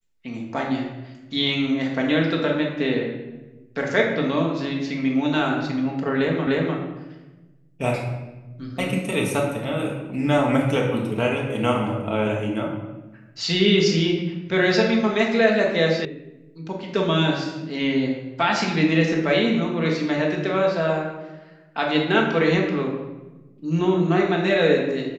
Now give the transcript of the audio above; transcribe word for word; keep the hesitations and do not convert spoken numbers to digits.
en España. Y en español totalmente perfecto, ¿no? Sin, sin ninguna, sin ningún problema. Claro. Ay, qué Ujú. interesante, ¿no? Una mezcla cultural enorme a ver ahí, ¿no? Sí, sí, pero esa misma mezcla es la que hace un poquito más eh, fácil venir a este país, ¿no? Porque si imagínate te vas a, a Vietnam, por ejemplo, no, no hay manera de, de-